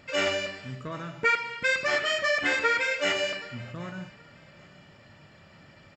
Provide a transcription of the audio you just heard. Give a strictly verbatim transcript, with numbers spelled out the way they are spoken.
ancora, ancora,